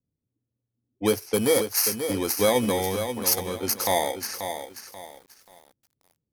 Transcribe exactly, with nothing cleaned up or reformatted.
With the Knicks, he was well known for some of his calls.